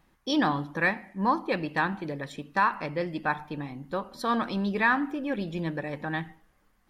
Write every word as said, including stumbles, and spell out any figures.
Inoltre, molti abitanti della città e del dipartimento sono immigranti di origine bretone.